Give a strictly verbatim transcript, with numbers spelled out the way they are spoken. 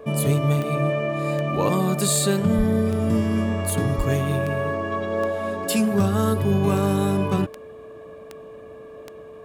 最美我的神尊贵，听万古万邦